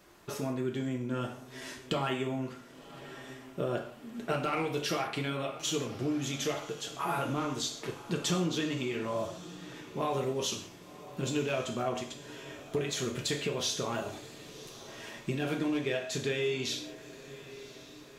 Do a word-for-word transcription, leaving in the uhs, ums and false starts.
That's the one they were doing, uh, Die Young, uh, and that other track, you know, that sort of bluesy track. That's ah man, the, the tones in here are, well, they're awesome. There's no doubt about it. But it's for a particular style. You're never going to get today's